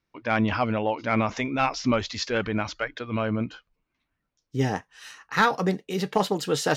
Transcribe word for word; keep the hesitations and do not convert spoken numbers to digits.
lockdown, you're having a lockdown. I think that's the most disturbing aspect at the moment. Yeah. How, I mean, is it possible to assess